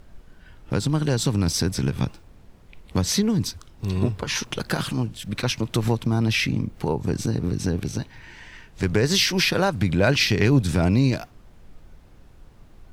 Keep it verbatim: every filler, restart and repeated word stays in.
ואז הוא אמר לי, עזוב, נעשה את זה לבד. ועשינו את זה. הוא פשוט לקחנו, ביקשנו טובות מאנשים פה וזה וזה וזה. ובאיזשהו שלב, בגלל שאהוד ואני